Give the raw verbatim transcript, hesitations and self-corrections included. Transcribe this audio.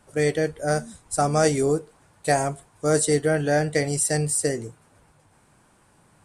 operated a summer youth camp where children learn tennis and sailing.